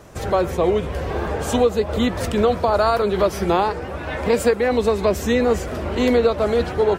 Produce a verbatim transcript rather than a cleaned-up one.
de saúde, suas equipes que não pararam de vacinar, recebemos as vacinas e imediatamente colocamos